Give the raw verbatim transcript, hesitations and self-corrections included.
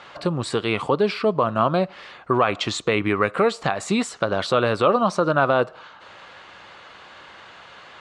موسیقی خودش رو با نام Righteous Baby Records تأسیس و در سال هزار و نهصد و نود